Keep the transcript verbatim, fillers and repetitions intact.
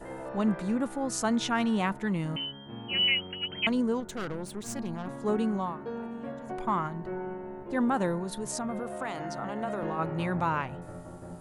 One beautiful, sunshiny afternoon, funny little turtles were sitting on a floating log by the edge of the pond. Their mother was with some of her friends on another log nearby.